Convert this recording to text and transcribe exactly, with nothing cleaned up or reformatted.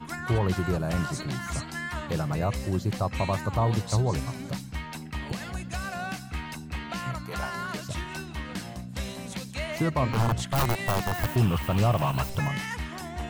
kuolisi vielä ensi kuussa. Elämä jatkuisi tappavasta taudista huolimatta. Syöpä on tehnyt päivittäisestä kunnostani arvaamattoman.